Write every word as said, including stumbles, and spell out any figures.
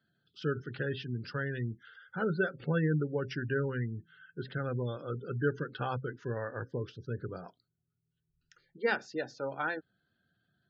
certification and training. How does that play into what you're doing is kind of a, a, a different topic for our, our folks to think about? Yes, yes. So I